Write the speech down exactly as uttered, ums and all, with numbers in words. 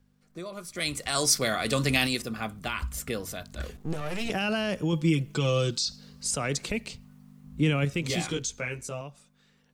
They all have strengths elsewhere. I don't think any of them have that skill set, though. No, I think Ella would be a good sidekick. You know, I think yeah. she's good to bounce off.